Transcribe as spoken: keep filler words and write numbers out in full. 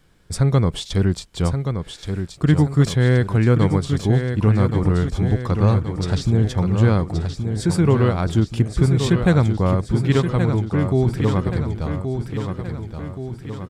상관없이 죄를 짓죠. 상관없이 죄를 짓죠. 그리고 그 죄에 걸려 넘어지고 일어나고를 반복하다 자신을 정죄하고 스스로를 아주 깊은 실패감과 무기력함으로 끌고 들어가게 됩니다.